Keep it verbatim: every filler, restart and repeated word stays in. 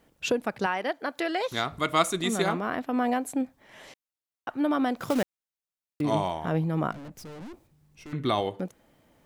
Schön verkleidet natürlich. Ja, was warst du dieses Jahr? Mal einfach mal einen ganzen, hab nochmal meinen Krümmel. Oh. Habe ich nochmal angezogen. Schön blau. Mit